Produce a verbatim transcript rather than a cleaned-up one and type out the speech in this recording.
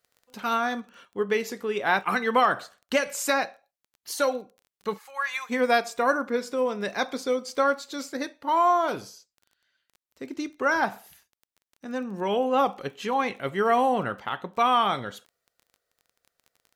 time. We're basically at on your marks, get set. So before you hear that starter pistol and the episode starts, just hit pause. Take a deep breath. And then roll up a joint of your own or pack a bong or